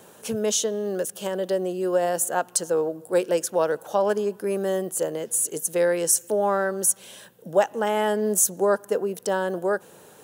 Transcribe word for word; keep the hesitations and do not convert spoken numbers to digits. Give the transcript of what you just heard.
Commission with Canada and the U S up to the Great Lakes Water Quality Agreement and its, its various forms, wetlands work that we've done, work